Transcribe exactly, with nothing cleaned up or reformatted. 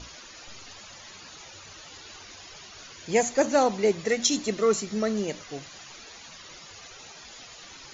Я сказал, блядь, дрочить и бросить монетку.